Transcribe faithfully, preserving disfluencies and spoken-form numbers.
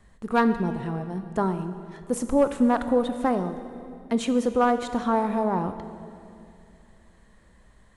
The grandmother, however, dying, the support from that quarter failed, and she was obliged to hire her out.